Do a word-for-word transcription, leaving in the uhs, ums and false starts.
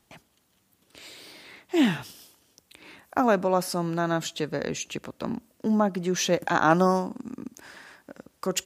Ale bola som na návšteve ešte potom u Magďuše a áno, kočka